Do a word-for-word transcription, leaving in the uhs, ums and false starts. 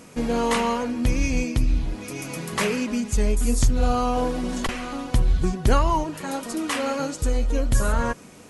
On me, baby, take it slow. We don't have to rush, take your time.